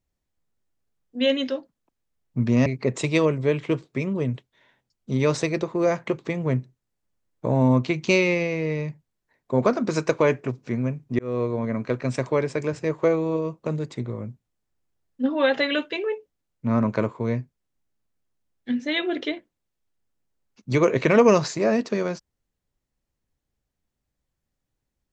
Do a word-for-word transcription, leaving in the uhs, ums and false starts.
Bien, ¿y tú? Bien, caché que volvió el Club Penguin. Y yo sé que tú jugabas Club Penguin. Como, ¿qué, qué? ¿Como cuándo empezaste a jugar el Club Penguin? Yo como que nunca alcancé a jugar esa clase de juegos cuando chico, weón. ¿No jugaste Club Penguin? No, nunca lo jugué. ¿En serio? ¿Por qué? Yo es que no lo conocía, de hecho, yo pensé